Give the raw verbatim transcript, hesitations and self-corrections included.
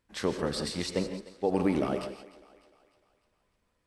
natural process. You just think, what would we like?